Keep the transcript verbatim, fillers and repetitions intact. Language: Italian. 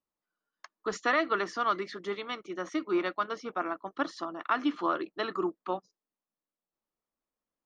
Queste regole sono dei suggerimenti da seguire quando si parla con persone al di fuori del gruppo.